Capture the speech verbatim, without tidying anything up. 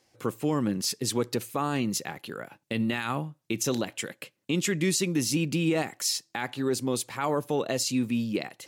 Performance is what defines Acura, and now it's electric. Introducing the Z D X, Acura's most powerful S U V yet.